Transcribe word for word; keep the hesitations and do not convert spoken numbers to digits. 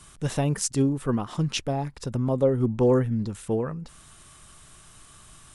the thanks due from a hunchback to the mother who bore him deformed.